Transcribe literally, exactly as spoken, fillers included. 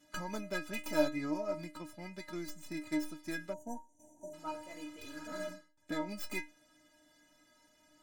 Willkommen bei Frick Radio. Am Mikrofon begrüßen Sie Christoph Dirnbacher und Margarete Engel. Bei uns geht